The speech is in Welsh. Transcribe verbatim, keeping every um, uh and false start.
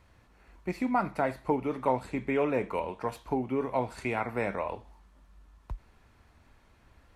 Beth yw mantais powdr golchi biolegol dros powdr olchi arferol?